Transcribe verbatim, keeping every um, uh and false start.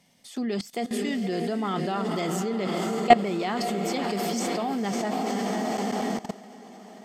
Sous le statut de demandeur d'asile, Kabeya soutient que Fiston n'a pas